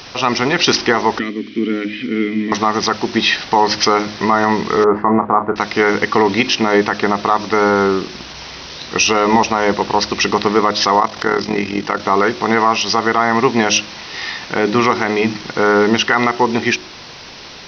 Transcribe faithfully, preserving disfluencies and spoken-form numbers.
Uważam, że nie wszystkie awokado, które y, można zakupić w Polsce, mają, y, są naprawdę takie ekologiczne i takie naprawdę, że można je po prostu przygotowywać sałatkę z nich i tak dalej, ponieważ zawierają również y, dużo chemii. Y, mieszkałem na południu Hiszpanii.